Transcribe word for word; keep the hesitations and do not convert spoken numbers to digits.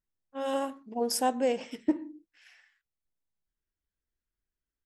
Ah, bom saber.